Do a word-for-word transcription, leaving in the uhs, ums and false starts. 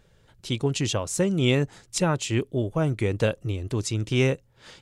提供至少三年、价值五万元的年度津贴。